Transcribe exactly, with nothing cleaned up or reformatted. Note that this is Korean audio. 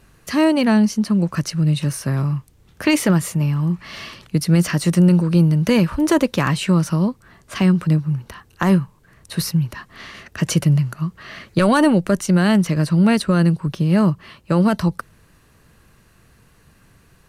사연이랑 신청곡 같이 보내주셨어요. 크리스마스네요. 요즘에 자주 듣는 곡이 있는데 혼자 듣기 아쉬워서 사연 보내봅니다. 아유, 좋습니다. 같이 듣는 거. 영화는 못 봤지만 제가 정말 좋아하는 곡이에요. 영화 더